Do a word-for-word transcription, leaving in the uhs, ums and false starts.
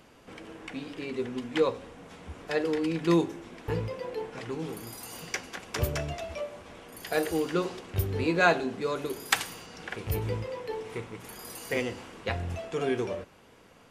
P A W Pyo, L O E Lo, Lo, L O Lo, Mega Lo Pyo Lo. Pen it, yeah, to do it over.